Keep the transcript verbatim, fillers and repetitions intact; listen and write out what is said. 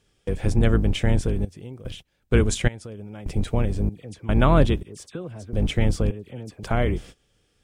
It has never been translated into English, but it was translated in the nineteen twenties, and, and to my knowledge, it, it still hasn't been translated in its entirety.